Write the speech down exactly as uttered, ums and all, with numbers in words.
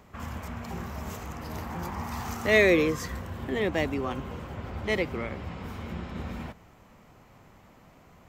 There it is, a little baby one. Let it grow.